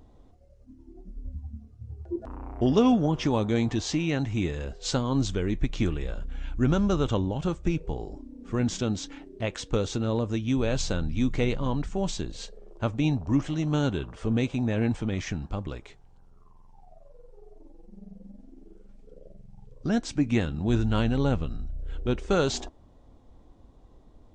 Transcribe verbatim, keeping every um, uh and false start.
Although what you are going to see and hear sounds very peculiar, remember that a lot of people, for instance, ex-personnel of the U S and U K Armed Forces, have been brutally murdered for making their information public. Let's begin with nine eleven, but first,